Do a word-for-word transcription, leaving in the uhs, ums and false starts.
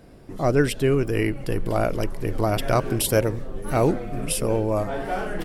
Others do. They they blast like they blast up instead of out. So uh,